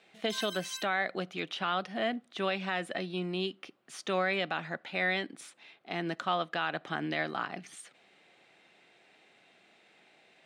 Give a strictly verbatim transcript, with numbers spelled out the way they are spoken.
beneficial to start with your childhood. Joy has a unique story about her parents and the call of God upon their lives.